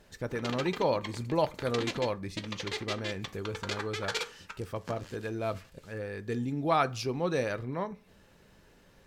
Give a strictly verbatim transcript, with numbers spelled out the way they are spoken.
scatenano ricordi, sbloccano ricordi, si dice ultimamente, questa è una cosa che fa parte della, eh, del linguaggio moderno.